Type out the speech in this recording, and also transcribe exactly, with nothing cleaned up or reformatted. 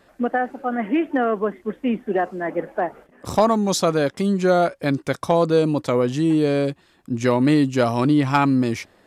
متاسفانه هیچ نوع بازپرسی صورت نگرفته. خانم مصدق، اینجا انتقاد متوجه جامعه جهانی هم میشه.